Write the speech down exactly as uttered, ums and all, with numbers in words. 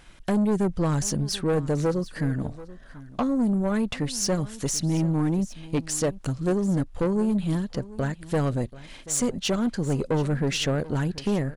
Under the blossoms rode the little colonel, all in white herself this May morning, except the little Napoleon hat of black velvet set jauntily over her short light hair.